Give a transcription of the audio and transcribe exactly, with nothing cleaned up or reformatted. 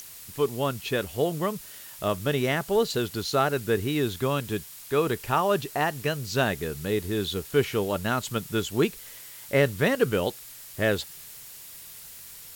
Foot one Chet Holmgren of Minneapolis has decided that he is going to go to college at Gonzaga, made his official announcement this week. And Vanderbilt has